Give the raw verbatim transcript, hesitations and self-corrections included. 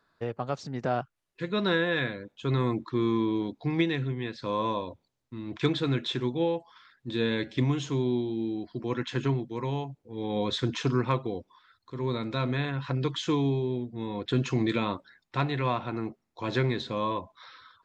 네, 반갑습니다. 최근에 저는 그 국민의힘에서 음, 경선을 치르고 이제 김문수 후보를 최종 후보로 어, 선출을 하고 그러고 난 다음에 한덕수 어, 전 총리랑 단일화하는 과정에서